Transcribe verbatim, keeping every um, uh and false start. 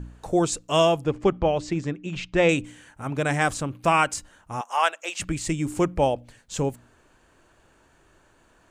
course of the football season. Each day, I'm going to have some thoughts uh, on H B C U football. So if